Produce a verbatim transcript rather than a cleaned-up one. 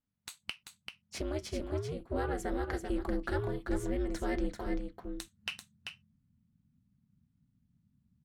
kimwe kimwe kubabazamu akakiiko kamwe kaziba emitwaro ikumi.